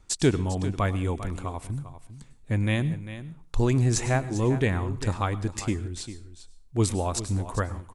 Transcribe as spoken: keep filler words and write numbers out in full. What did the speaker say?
stood a moment by the open coffin, and then, pulling his hat low down to hide the tears, was lost in the crowd.